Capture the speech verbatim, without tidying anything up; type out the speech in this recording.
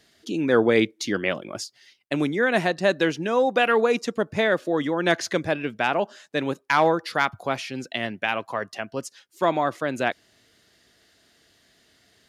making their way to your mailing list. And when you're in a head-to-head, there's no better way to prepare for your next competitive battle than with our trap questions and battle card templates from our friends at